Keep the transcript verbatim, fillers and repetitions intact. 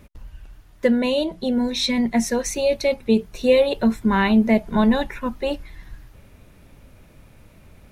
The main emotion associated with theory of mind that monotropic